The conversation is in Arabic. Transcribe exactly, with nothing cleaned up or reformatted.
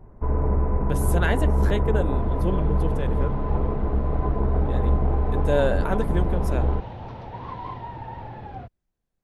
بس انا عايزك تتخيل كده المنظور من منظور تاني، فاهم؟ يعني انت عندك اليوم كام ساعه؟